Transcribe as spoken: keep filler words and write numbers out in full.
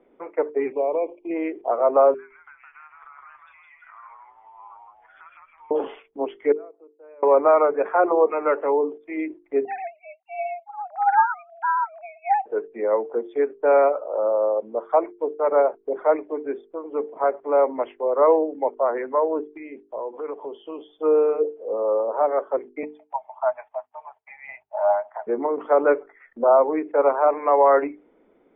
که په عبارت کې هغه لازم مشکلاتو ته یوه لاره د حل ونه لټول سي او که چېرته له خلکو سره د خلکو د ستونزو په هکله مشوره او مفاهمه وسي او بالخصوص هغه خلکې چې په مخالفتونو کې وي زموږ خلک له هغوی سره هر نوع اړیکې